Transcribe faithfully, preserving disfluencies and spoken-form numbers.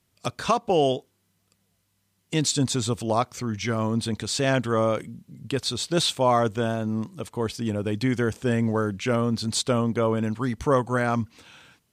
a couple instances of luck through Jones and Cassandra gets us this far. Then, of course, you know, they do their thing where Jones and Stone go in and reprogram